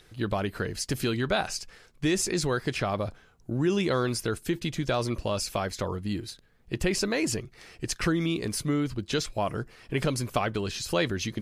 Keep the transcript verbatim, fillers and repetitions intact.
your body craves to feel your best. This is where Ka'Chaba really earns their fifty-two thousand plus five-star reviews. It tastes amazing. It's creamy and smooth with just water, and it comes in five delicious flavors. You can